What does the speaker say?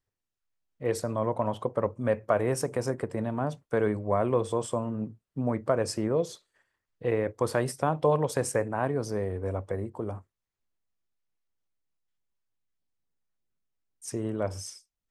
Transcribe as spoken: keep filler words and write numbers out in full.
Ese no lo conozco, pero me parece que es el que tiene más, pero igual los dos son muy parecidos. Eh, pues ahí están todos los escenarios de, de la película. Sí, las,